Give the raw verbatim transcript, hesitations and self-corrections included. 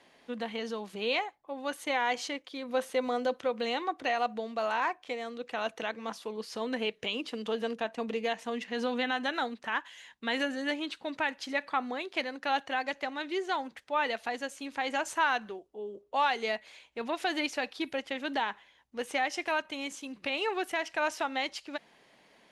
ajuda a resolver? Ou você acha que você manda o problema pra ela bomba lá, querendo que ela traga uma solução de repente? Eu não tô dizendo que ela tem obrigação de resolver nada, não, tá? Mas às vezes a gente compartilha com a mãe querendo que ela traga até uma visão. Tipo, olha, faz assim, faz assado. Ou, olha, eu vou fazer isso aqui pra te ajudar. Você acha que ela tem esse empenho ou você acha que ela só mete que vai.